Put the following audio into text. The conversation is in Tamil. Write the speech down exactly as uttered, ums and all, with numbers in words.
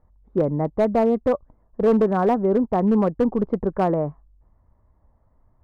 என்னத்த டயட்டோ, ரெண்டு நாளா வெறும் தண்ணி மட்டும் குடிச்சிட்டு இருக்காளே.